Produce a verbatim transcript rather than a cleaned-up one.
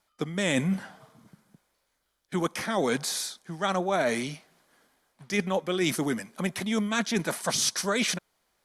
the men who were cowards, who ran away, did not believe the women. I mean, can you imagine the frustration